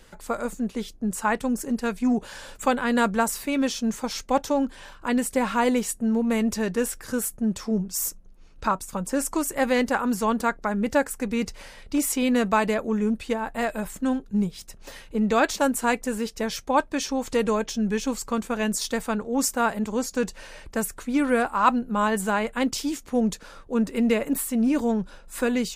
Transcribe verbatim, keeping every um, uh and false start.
veröffentlichten Zeitungsinterview von einer blasphemischen Verspottung eines der heiligsten Momente des Christentums. Papst Franziskus erwähnte am Sonntag beim Mittagsgebet die Szene bei der Olympia-Eröffnung nicht. In Deutschland zeigte sich der Sportbischof der Deutschen Bischofskonferenz Stefan Oster entrüstet, das queere Abendmahl sei ein Tiefpunkt und in der Inszenierung völlig